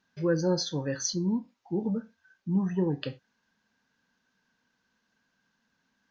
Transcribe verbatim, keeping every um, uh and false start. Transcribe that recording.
voisins sont Versigny, Courbe, Nouvion et Cattenom.